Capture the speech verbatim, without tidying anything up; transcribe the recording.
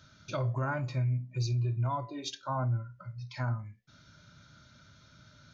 The village of Granton is in the northeast corner of the town.